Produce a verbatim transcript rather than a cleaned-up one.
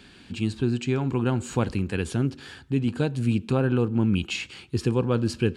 cincisprezece e un program foarte interesant dedicat viitoarelor mămici. Este vorba despre